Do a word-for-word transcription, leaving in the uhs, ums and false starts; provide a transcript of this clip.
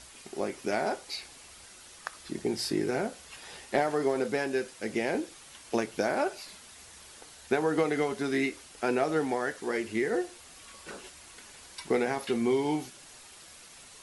like that. You can see that. And we're going to bend it again like that. Then we're going to go to the another mark right here. We're going to have to move